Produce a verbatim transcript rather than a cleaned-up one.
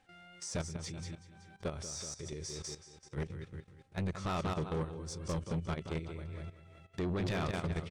seventeen. Thus it is written. And the cloud of the Lord was above them by day. They went out from the